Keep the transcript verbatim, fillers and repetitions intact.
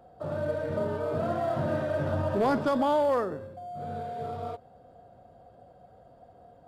Want some more?